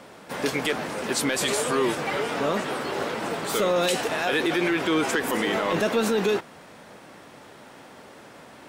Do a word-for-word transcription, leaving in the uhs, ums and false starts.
didn't get its message through. No? So, so it, uh, it, it didn't really do the trick for me, you know. And that wasn't a good...